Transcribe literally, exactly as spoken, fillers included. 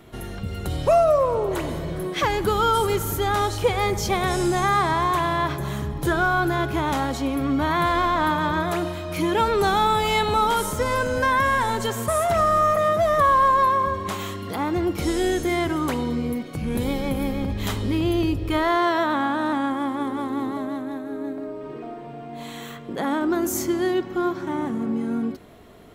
알고 있어 괜찮아 떠나가지만 그런 너의 모습마저 사랑아 나는 그대로일 테니까 나만 슬퍼하면